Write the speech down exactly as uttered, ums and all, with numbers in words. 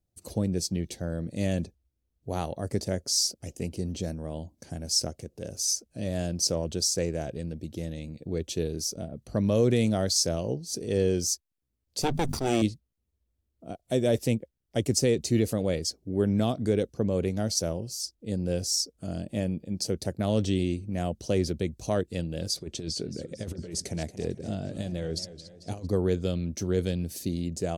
coined this new term. And wow, architects, I think in general, kind of suck at this. And so I'll just say that in the beginning, which is uh, promoting ourselves is typically, uh, I, I think I could say it two different ways. We're not good at promoting ourselves in this. Uh, and, and so technology now plays a big part in this, which is everybody's connected. Uh, and there's algorithm driven feeds out